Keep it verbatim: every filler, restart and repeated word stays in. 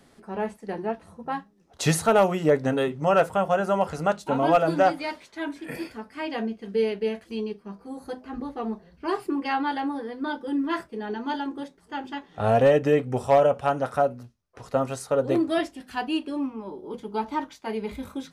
کاراش تدندر خوبه چیز خلاوی یک دن ما رفقای خانه زما خدمت چتم اول انده زیاد کشتم شد تا کایرا متر به به کلینیک و کو خودم بفهمم راست میگم عملا ما اون وقتی نه مالم گوشت پختم شه آره دیگه بخار پنج دقیقه پختم شه سخره دیگه اون گوشت قدید اون تو گاتر کشتاری بخی خوش